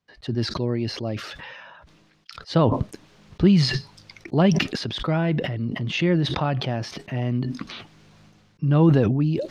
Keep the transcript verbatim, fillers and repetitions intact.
to this glorious life. So please like, subscribe, and, and share this podcast, and know that we